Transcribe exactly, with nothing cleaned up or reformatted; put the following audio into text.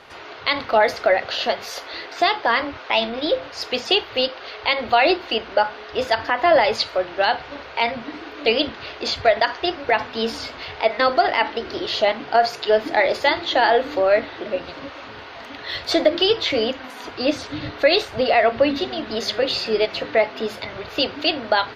and course corrections. Second, timely, specific, and varied feedback is a catalyst for growth. And third is productive practice and novel application of skills are essential for learning. So the key traits is, first, they are opportunities for students to practice and receive feedback